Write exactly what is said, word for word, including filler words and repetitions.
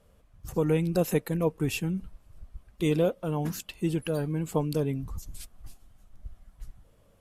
Following the second operation, Taylor announced his retirement from the ring.